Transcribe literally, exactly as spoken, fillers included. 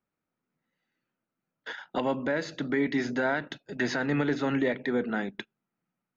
Our best bet is that this animal is only active at night.